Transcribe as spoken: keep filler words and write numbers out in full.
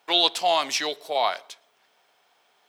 all the times you're quiet.